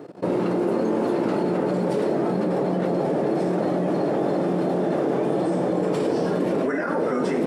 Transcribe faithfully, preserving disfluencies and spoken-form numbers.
We're now approaching